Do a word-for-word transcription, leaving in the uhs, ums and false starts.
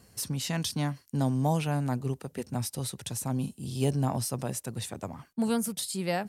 miesięcznie, no może na grupę piętnaście osób czasami jedna osoba jest tego świadoma. Mówiąc uczciwie,